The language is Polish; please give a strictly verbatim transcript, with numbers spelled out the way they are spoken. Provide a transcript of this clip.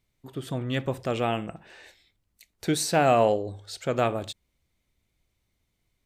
produktu są niepowtarzalne. To sell, sprzedawać.